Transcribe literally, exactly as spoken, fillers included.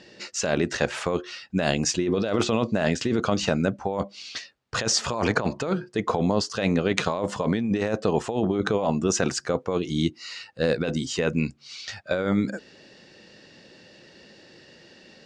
særlig treffer næringslivet. Og det er vel sånn at næringslivet kan kjenne på press fra alle kanter. Det kommer strengere krav fra myndigheter og forbrukere og andre selskaper i eh, verdikjeden. Um,